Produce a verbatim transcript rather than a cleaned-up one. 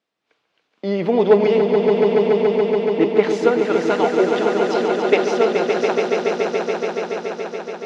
Ils vont au doigt mouillé. Et personne ne ferait ça dans aucun continent. Personne ne ferait ça.